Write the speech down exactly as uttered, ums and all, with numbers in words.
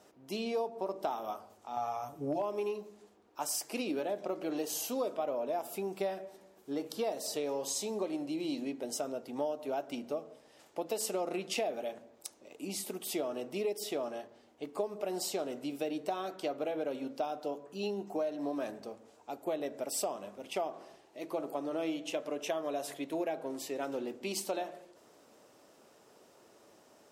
Dio portava a uomini a scrivere proprio le sue parole affinché le chiese o singoli individui, pensando a Timoteo e a Tito, potessero ricevere istruzione, direzione e comprensione di verità che avrebbero aiutato in quel momento a quelle persone. Perciò ecco, quando noi ci approcciamo alla scrittura considerando le epistole,